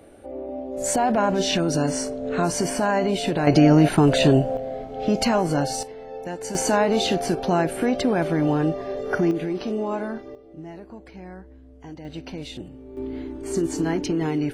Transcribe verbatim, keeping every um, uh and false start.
Sai Baba shows us how society should ideally function. He tells us that society should supply free to everyone clean drinking water, medical care, and education. Since nineteen ninety-four,